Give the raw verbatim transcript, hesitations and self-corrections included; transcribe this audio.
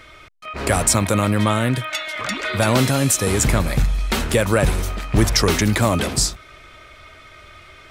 Got something on your mind? Valentine's Day is coming. Get ready with Trojan condoms.